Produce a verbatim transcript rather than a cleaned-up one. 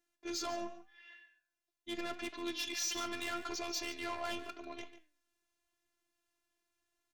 the zone. Even the people literally slamming the ankles on saying, yo, I ain't got the money.